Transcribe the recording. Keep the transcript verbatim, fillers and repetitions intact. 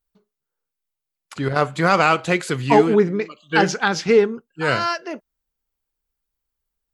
Do you have do you have outtakes of you oh, with me as as him? Yeah. Uh,